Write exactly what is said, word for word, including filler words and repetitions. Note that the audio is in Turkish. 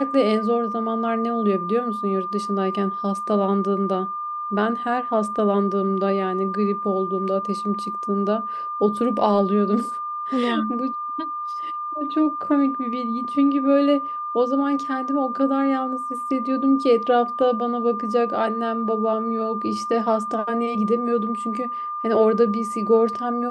Özellikle en zor zamanlar ne oluyor biliyor musun yurt dışındayken hastalandığında. Ben her hastalandığımda yani grip olduğumda ateşim çıktığında oturup ağlıyordum. Ya. Bu, bu çok komik bir bilgi çünkü böyle o zaman kendimi o kadar yalnız hissediyordum ki etrafta bana bakacak annem babam yok işte hastaneye gidemiyordum çünkü hani orada bir sigortam yok.